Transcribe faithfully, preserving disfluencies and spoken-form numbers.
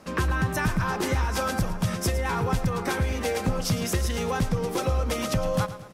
Alanta Abia Zonto. Say I want to carry the go. She say she want to follow me, Joe.